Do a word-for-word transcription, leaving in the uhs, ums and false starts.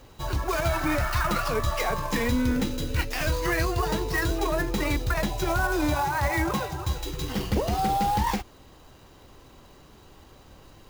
Well, we're out of captain. Everyone just wants a better life.